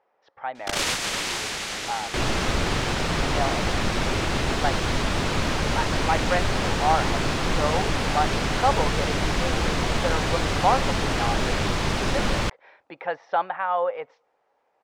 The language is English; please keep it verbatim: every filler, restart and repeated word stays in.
is primarily um, you know, like my, my friends who are having so much trouble getting things that are remarkably non-race specific because somehow it's